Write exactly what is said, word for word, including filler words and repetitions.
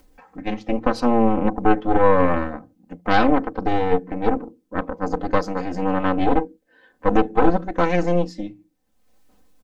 Porque a gente tem que passar uma cobertura de primer para poder, primeiro, fazer a aplicação da resina na madeira, para depois aplicar a resina em si.